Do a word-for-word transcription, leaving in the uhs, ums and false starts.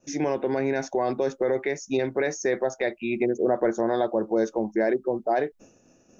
No te imaginas cuánto. Espero que siempre sepas que aquí tienes una persona en la cual puedes confiar y contar